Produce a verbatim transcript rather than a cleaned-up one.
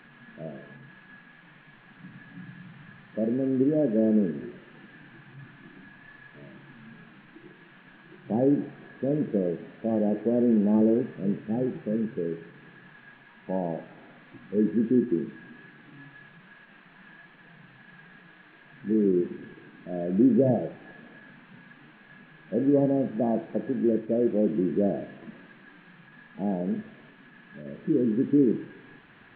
कर्मेंद्रिया ज्ञानेंद्रिया, five senses for acquiring knowledge and five senses for executing the uh, desire. Everyone has that particular type of desire, and uh, he executes